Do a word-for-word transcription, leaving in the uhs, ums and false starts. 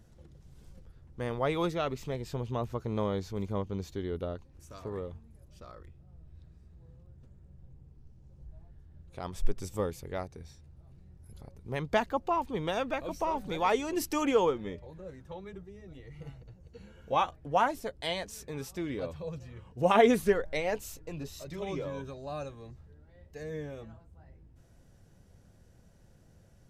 Man, why you always gotta be making so much motherfucking noise when you come up in the studio, dog? Sorry. For real. Sorry. Okay, I'm gonna spit this verse. I got this. I got this. Man, back up off me, man. Back I'm up off me. Why are you in the studio with me? Hold up. You told me to be in here. Why Why is there ants in the studio? I told you. Why is there ants in the studio? I told you, there's a lot of them. Damn.